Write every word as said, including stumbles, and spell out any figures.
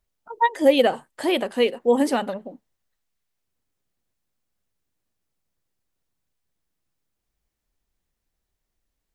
可以的，可以的，可以的，我很喜欢灯笼。